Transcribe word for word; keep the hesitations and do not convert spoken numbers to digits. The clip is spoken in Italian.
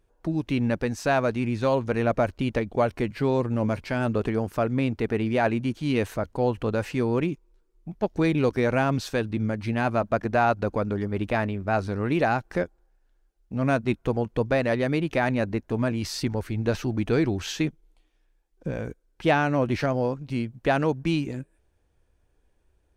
Putin pensava di risolvere la partita in qualche giorno marciando trionfalmente per i viali di Kiev accolto da fiori, un po' quello che Rumsfeld immaginava a Baghdad quando gli americani invasero l'Iraq. Non ha detto molto bene agli americani, ha detto malissimo fin da subito ai russi. Eh, piano, diciamo, di piano B,